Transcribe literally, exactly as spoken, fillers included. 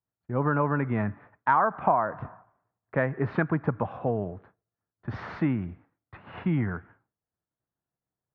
Over and over and again. Our part, okay, is simply to behold, to see, to hear